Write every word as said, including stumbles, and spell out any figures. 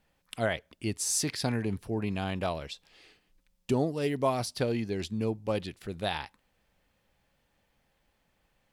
All right, it's six hundred forty-nine dollars. Don't let your boss tell you there's no budget for that.